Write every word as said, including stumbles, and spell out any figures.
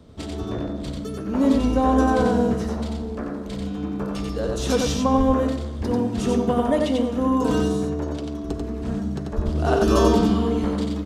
نمیداند در چشمان دم جنبانک امروز برنامه‌های